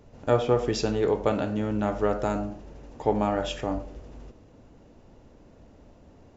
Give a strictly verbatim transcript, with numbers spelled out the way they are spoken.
Ellsworth recently opened a new Navratan Korma restaurant